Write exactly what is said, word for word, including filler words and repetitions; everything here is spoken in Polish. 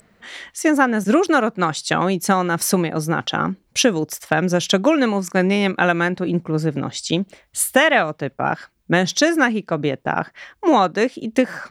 związane z różnorodnością i co ona w sumie oznacza, przywództwem, ze szczególnym uwzględnieniem elementu inkluzywności, stereotypach, mężczyznach i kobietach, młodych i tych